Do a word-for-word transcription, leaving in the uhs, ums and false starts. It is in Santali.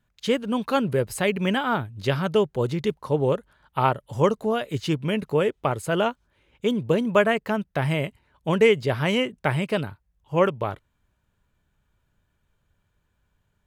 ᱪᱮᱫ ᱱᱚᱝᱠᱟᱱ ᱳᱭᱮᱵᱥᱟᱭᱤᱴ ᱢᱮᱱᱟᱜᱼᱟ ᱡᱟᱦᱟᱸ ᱫᱚ ᱯᱚᱡᱤᱴᱤᱵᱷ ᱠᱷᱚᱵᱚᱨ ᱟᱨ ᱦᱚᱲ ᱠᱚᱣᱟᱜ ᱮᱪᱤᱵᱷᱢᱮᱱᱴ ᱠᱚᱭ ᱯᱟᱨᱥᱟᱞᱟ ? ᱤᱧ ᱵᱟᱹᱧ ᱵᱟᱰᱟᱭ ᱠᱟᱱ ᱛᱟᱦᱮᱸ ᱚᱸᱰᱮ ᱡᱟᱦᱟᱸᱭᱮ ᱛᱟᱦᱮᱸ ᱠᱟᱱᱟ ᱾ (ᱦᱚᱲ ᱵᱟᱨ)